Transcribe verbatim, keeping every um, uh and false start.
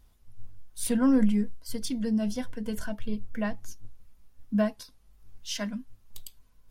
Selon le lieu, ce type de navire peut être appelé plate, bac, chalon.